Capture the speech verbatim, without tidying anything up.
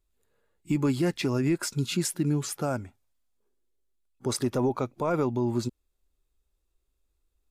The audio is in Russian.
ибо я человек с нечистыми устами». После того, как Павел был вознесен